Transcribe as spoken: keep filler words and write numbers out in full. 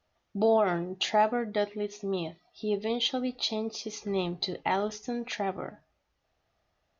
Born Trevor Dudley Smith, he eventually changed his name to Alliston Trevor.